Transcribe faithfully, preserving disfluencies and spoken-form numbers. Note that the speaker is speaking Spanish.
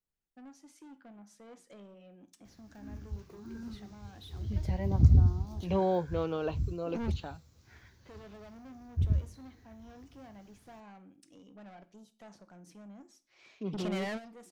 Yo no sé si conoces, eh, es un canal de YouTube que se llama Shauta. No, no, no, la, no lo he escuchado. Te lo recomiendo mucho. Es un español que analiza, eh, bueno, artistas o canciones. Y Uh-huh. generalmente